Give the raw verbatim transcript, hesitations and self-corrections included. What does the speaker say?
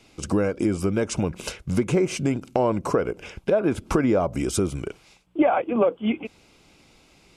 Grant is the next one. Vacationing on credit. That is pretty obvious, isn't it? Yeah, look, you,